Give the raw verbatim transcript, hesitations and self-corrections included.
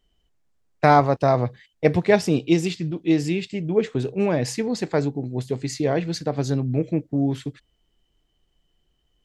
Tava, tava. É porque, assim, existe, du- existe duas coisas. Um é, se você faz o concurso de oficiais, você está fazendo um bom concurso.